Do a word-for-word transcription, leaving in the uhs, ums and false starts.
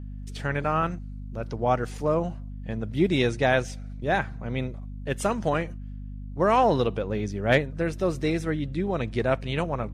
turn it on, let the water flow. And the beauty is, guys, yeah, I mean, at some point, we're all a little bit lazy, right? There's those days where you do want to get up and you don't want to